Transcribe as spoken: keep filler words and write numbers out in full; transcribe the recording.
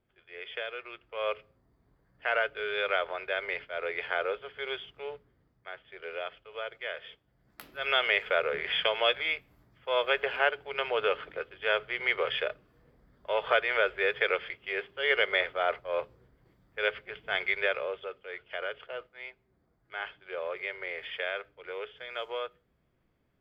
توی شهر رودبار، تردد روان در محورهای هراز و فیروزکوه مسیر رفت و برگشت. ضمن محورهای شمالی فاقد هر گونه مداخلت جوی می باشد. آخرین وضعیت ترافیکی سایر محورها ترافیک سنگین در آزادراه کرج غزنین، محضر آقای مهرشهر، پل حسین آباد،